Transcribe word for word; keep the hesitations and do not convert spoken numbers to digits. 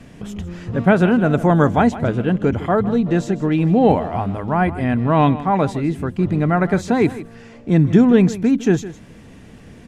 The president and the former vice president could hardly disagree more on the right and wrong policies for keeping America safe. In dueling speeches